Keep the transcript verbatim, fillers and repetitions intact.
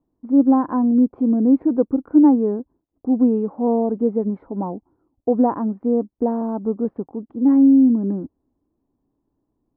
जेब्ला आं मिथि मोनै सोदोबफोर खोनायो, गुबैयै हर गेजेरनि समाव, अब्ला आं जेब्लाबो गोसोखौ गिनाय मोनो।